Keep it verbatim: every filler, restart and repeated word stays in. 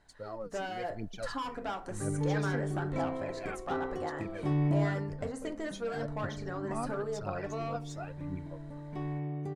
the talk about the scam artist on Palefish gets brought up again. And I just think that it's really important to know that it's totally avoidable.